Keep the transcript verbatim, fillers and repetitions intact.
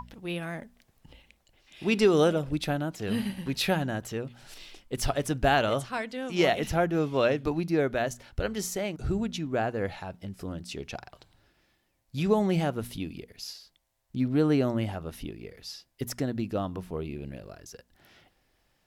but we aren't. We do a little. We try not to. We try not to. It's it's a battle. It's hard to avoid. Yeah, it's hard to avoid, but we do our best. But I'm just saying, who would you rather have influence your child? You only have a few years. You really only have a few years. It's going to be gone before you even realize it.